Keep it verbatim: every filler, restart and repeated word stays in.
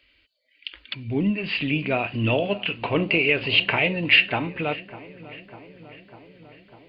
Bundesliga Nord konnte er sich keinen Stammplatz